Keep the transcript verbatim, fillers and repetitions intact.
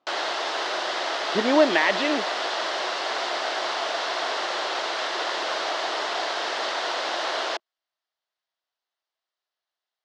Can you imagine?